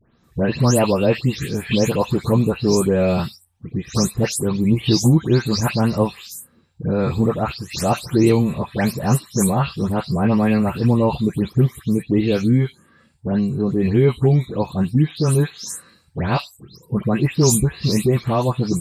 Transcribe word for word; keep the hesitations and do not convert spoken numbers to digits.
Da ist man ja aber relativ schnell drauf gekommen, dass so der das Konzept irgendwie nicht so gut ist und hat dann auf äh, hundertachtzig Grad Drehung auch ganz ernst gemacht und hat meiner Meinung nach immer noch mit dem fünften mit Déjà-vu dann so den Höhepunkt auch an Düsternis gehabt und man ist so ein bisschen in dem Fahrwasser